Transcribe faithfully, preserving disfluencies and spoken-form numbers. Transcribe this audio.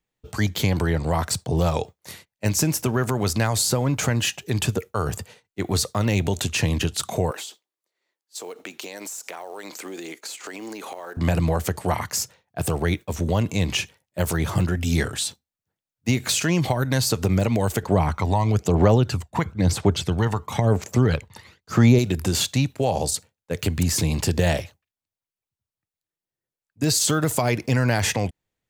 Precambrian rocks below. And since the river was now so entrenched into the earth, it was unable to change its course. So it began scouring through the extremely hard metamorphic rocks at the rate of one inch every hundred years. The extreme hardness of the metamorphic rock, along with the relative quickness which the river carved through it, created the steep walls that can be seen today. This certified international